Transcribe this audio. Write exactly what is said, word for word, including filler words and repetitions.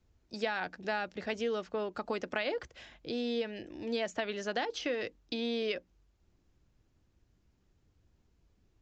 я, когда приходила в какой-то проект, и мне ставили задачу, и